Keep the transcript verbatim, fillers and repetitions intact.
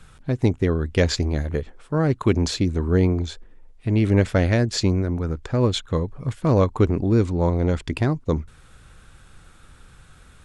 I think they were guessing at it, for I couldn't see the rings, and even if I had seen them with a telescope, a fellow couldn't live long enough to count them.